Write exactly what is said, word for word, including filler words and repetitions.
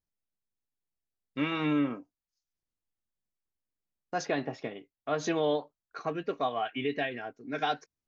うーん。確かに確かに。私も株とかは入れたいなと。なんか、